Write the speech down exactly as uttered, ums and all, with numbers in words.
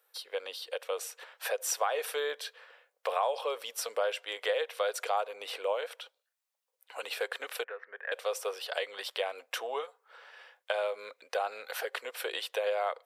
wenn ich etwas verzweifelt brauche, wie zum Beispiel Geld, weil es gerade nicht läuft, und ich verknüpfe das mit etwas, das ich eigentlich gerne tue, ähm, dann verknüpfe ich da ja